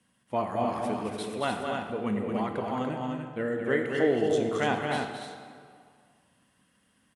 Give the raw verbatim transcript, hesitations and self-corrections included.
Far off it looks flat, but when you walk upon it, there are great holes and cracks.